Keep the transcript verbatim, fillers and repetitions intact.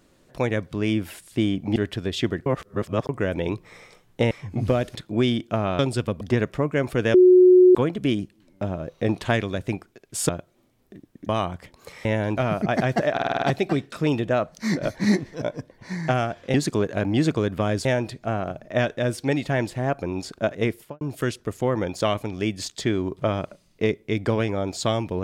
point, I believe the meter to the Schubert programming, and, but we uh, Sons of a, did a program for them going to be uh, entitled, I think, uh, Bach, and uh, I, I, th- I think we cleaned it up. Uh, uh, a musical, a musical advisor, and uh, as many times happens, uh, a fun first performance often leads to uh, a, a going ensemble.